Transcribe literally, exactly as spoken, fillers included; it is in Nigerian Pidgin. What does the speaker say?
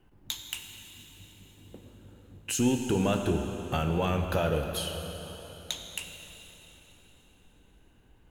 two tomato and one carrot.